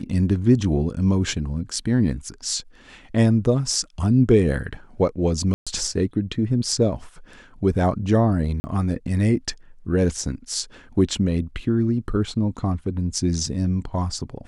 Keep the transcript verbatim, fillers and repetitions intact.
individual emotional experiences, and thus unbared what was most sacred to himself, without jarring on the innate reticence which made purely personal confidences impossible.